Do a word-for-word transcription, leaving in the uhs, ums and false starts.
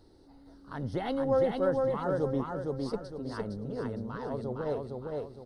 On January first, Mars will be sixty-nine million miles away.